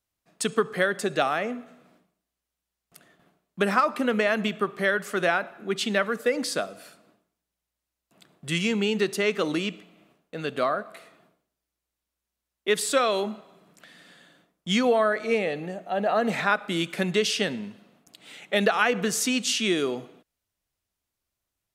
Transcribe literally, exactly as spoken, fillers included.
to prepare to die? But how can a man be prepared for that which he never thinks of? Do you mean to take a leap in the dark? If so, you are in an unhappy condition, and I beseech you,